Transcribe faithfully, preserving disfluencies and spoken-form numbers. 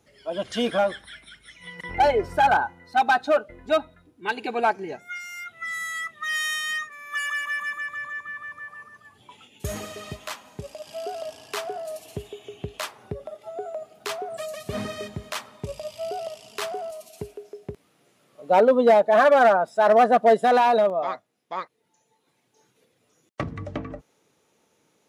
अच्छा ठीक है। ए साला सब बात छोड़, जो मालिक के बुला के लिया। गालू भैया कहाँ बारा? सरवा से पैसा लायल हवा।